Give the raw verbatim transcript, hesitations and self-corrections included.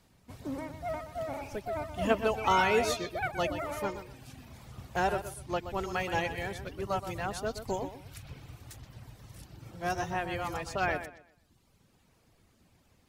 It's like you have no eyes, you're like from out of like one of my nightmares, but you love me now, so that's cool. I'd rather have you on my side.